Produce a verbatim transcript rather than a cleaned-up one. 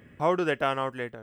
How do they turn out later?